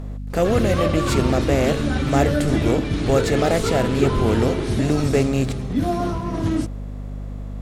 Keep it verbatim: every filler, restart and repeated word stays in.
Kawuono en odiechieng' maber mar tugo, boche marachar nie polo, lum be ng'ich.